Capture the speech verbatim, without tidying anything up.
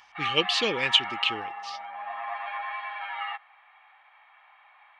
"We hope so," answered the curates.